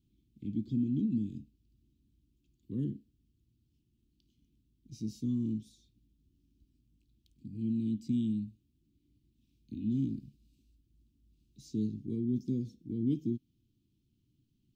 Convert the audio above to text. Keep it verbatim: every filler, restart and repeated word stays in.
and become a new man. Right? This is Psalms one nineteen and nine. It says, wherewith us, wherewith us